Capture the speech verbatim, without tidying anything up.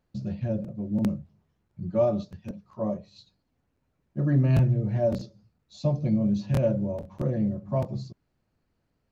is the head of a woman, and God is the head of Christ. Every man who has something on his head while praying or prophesying